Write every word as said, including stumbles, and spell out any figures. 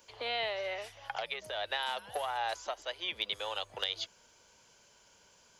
Yeah, yeah. Okay, sawa. Na kwa sasa hivi nimeona kuna